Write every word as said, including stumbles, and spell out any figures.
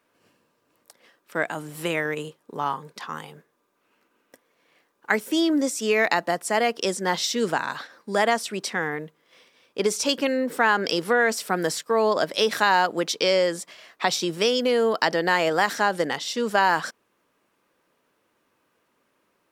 for a very long time. Our theme this year at Beth Tzedec is Nashuvah, let us return. It is taken from a verse from the scroll of Eicha, which is Hashivenu Adonai Elecha v'nashuvah.